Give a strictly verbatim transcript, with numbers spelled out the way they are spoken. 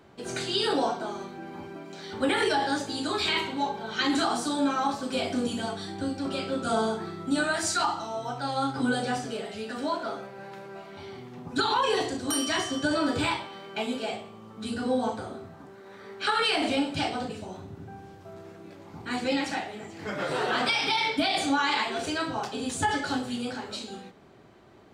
It's clean water. Whenever you are thirsty, you don't have to walk a hundred or so miles to get to the to, to get to the nearest shop or water cooler just to get a drink of water. So all you have to do is just to turn on the tap and you get drinkable water. How many have drank tap water before? Ah, very nice, right? Very nice. uh, that, that, that's why I love Singapore. It is such a convenient country.